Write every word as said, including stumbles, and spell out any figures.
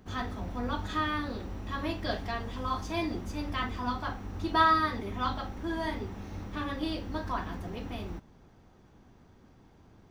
พันของคนรอบข้างทำให้เกิดการทะเลาะเช่นเช่นการทะเลาะกับที่บ้านหรือทะเลาะกับเพื่อนทั้งที่เมื่อก่อนอาจจะไม่เป็น